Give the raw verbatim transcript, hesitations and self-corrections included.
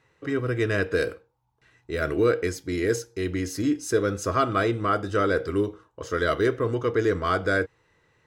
පියවරගෙන ඇත. ඒ අනුව S B S, ඒ බී සී, seven සහ නයින් මාධ්‍ය ජාල ඇතුළු ඔස්ට්‍රේලියාවේ ප්‍රමුඛ පෙළේ මාධ්‍ය